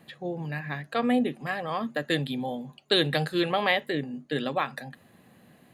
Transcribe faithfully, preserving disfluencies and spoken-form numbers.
ทุ่มนะคะ ก็ไม่ดึกมากเนาะ แต่ตื่นกี่โมง? ตื่นกลางคืนบ้างไหม? ตื่น ตื่นระหว่างกลาง